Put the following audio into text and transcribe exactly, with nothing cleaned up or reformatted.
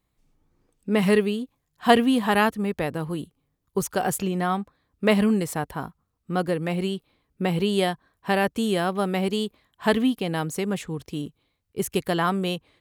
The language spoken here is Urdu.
مہروی ہروی ہرات میں پیدا ہوئی اس کا اصلی نام مہر النساء تھا مگر مہری مہریہ، ہراتیہ و مہری ہروی کے نام سے مشہور تھی اس کے کلام میں